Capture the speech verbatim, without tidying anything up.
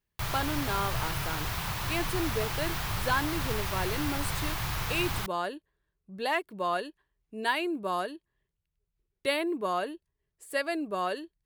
پنُن ناو آسان کینٛژن بہتر زاننہٕ یِنہٕ والٮ۪ن منٛز چھِ ایٹ بال، بلیک بال، نائن بال، ٹین بال، سیون بال۔